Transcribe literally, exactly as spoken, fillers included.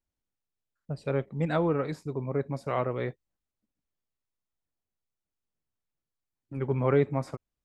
أسألك مين أول رئيس لجمهورية مصر العربية؟ لجمهورية مصر.